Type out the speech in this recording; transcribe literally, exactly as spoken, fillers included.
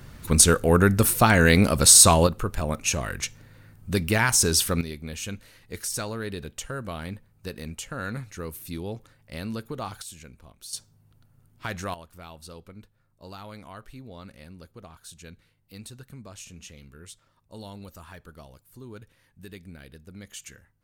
sequencer ordered the firing of a solid propellant charge. The gases from the ignition accelerated a turbine that in turn drove fuel and liquid oxygen pumps. Hydraulic valves opened, allowing R P one and liquid oxygen into the combustion chambers, along with a hypergolic fluid that ignited the mixture.